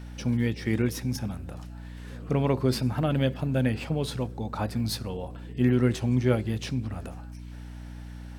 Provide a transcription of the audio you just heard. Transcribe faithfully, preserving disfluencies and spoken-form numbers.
종류의 죄를 생산한다. 그러므로 그것은 하나님의 판단에 혐오스럽고 가증스러워 인류를 정죄하기에 충분하다.